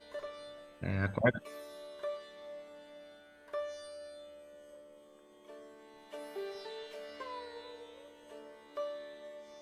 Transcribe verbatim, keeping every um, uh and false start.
É, qual é-